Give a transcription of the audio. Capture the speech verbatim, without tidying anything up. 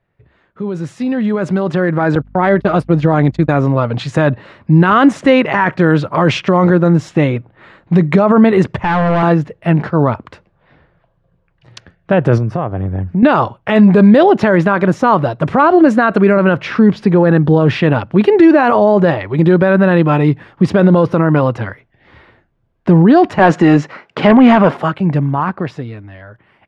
who was a senior U S military advisor prior to us withdrawing in two thousand eleven. She said, non-state actors are stronger than the state. The government is paralyzed and corrupt. That doesn't solve anything. No, and the military is not going to solve that. The problem is not that we don't have enough troops to go in and blow shit up. We can do that all day. We can do it better than anybody. We spend the most on our military. The real test is, can we have a fucking democracy in there